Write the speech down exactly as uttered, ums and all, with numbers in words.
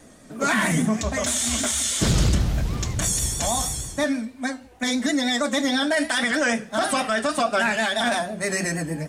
อ๋อเต้นเพลงขึ้นยังไงก็เต้นอย่างนั้นเต้นตามอย่างนั้นเลยทดสอบหน่อยทดสอบหน่อยได้ได้ได้ได้ได้ได้